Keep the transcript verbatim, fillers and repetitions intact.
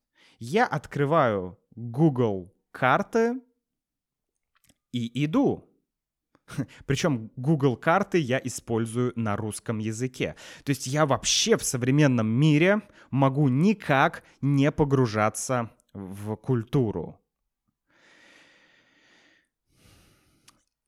Я открываю Google карты и иду. Причем Google карты я использую на русском языке. То есть я вообще в современном мире могу никак не погружаться в культуру.